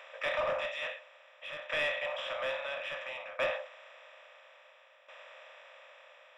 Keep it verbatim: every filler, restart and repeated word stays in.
Et toi, Didier? J'ai fait une semaine, j'ai fait une bête.